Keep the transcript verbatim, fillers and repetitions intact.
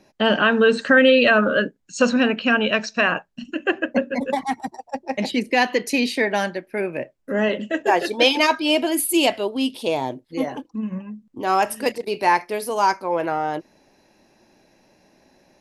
And I'm Liz Kearney, um, Susquehanna County expat. And she's got the t-shirt on to prove it. Right. Gosh, you may not be able to see it, but we can. Yeah. Mm-hmm. No, it's good to be back. There's a lot going on.